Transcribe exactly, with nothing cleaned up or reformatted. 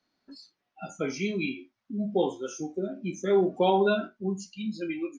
Afegiu-hi un pols de sucre i feu-ho coure uns quinze minuts més.